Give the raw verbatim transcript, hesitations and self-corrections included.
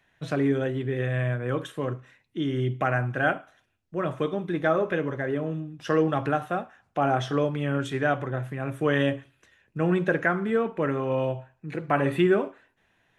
salido de allí de, de Oxford y para entrar, bueno, fue complicado, pero porque había un, solo una plaza para solo mi universidad, porque al final fue no un intercambio, pero re- parecido,